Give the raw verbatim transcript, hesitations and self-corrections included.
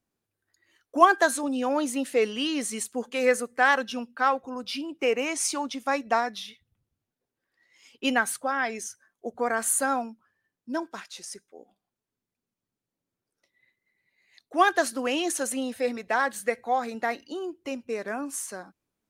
Quantas uniões infelizes porque resultaram de um cálculo de interesse ou de vaidade, e nas quais o coração não participou. Quantas doenças e enfermidades decorrem da intemperança